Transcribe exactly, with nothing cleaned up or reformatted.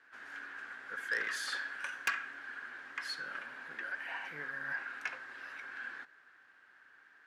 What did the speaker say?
the face. So we got here.